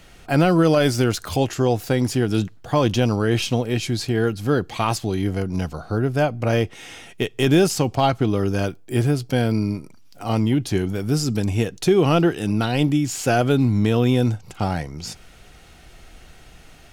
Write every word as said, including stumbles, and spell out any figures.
And I realize there's cultural things here. There's probably generational issues here. It's very possible you've never heard of that, but I, it, it is so popular that it has been on YouTube that this has been hit two hundred ninety-seven million times.